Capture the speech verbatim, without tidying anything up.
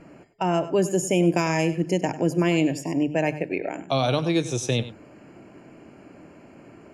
uh, was the same guy who did that, was my understanding, but I could be wrong. Oh, I don't think it's the same.